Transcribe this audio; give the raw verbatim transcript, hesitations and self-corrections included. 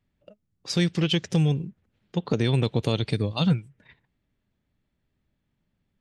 そういうプロジェクトもどっかで読んだことあるけど、あるん、